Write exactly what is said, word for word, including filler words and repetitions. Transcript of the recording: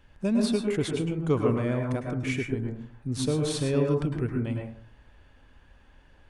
Then Sir Tristram and Gouvernail gat them shipping, and so sailed into Brittany.